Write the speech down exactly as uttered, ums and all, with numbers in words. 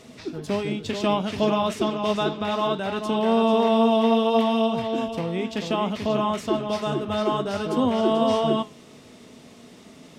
تویی که شاه خراسان بود برادر تو، تویی که شاه خراسان بود برادر تو.